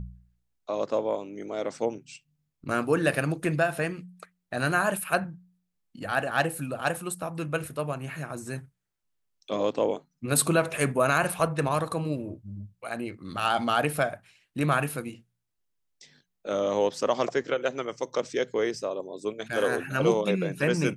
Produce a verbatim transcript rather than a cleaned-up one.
اه طبعا، مين ما يعرفهمش. ما انا بقول لك انا ممكن بقى فاهم. يعني انا عارف حد، عارف عارف عارف الأسطى عبد البلفي طبعا، يحيى عزام. اه طبعا. الناس كلها بتحبه، انا عارف حد معاه رقمه، يعني مع معرفه، ليه معرفه بيه. آه هو بصراحة الفكرة اللي احنا بنفكر فيها كويسة، على ما اظن احنا لو قلنا فاحنا له هو هيبقى ممكن فاهم انترستد.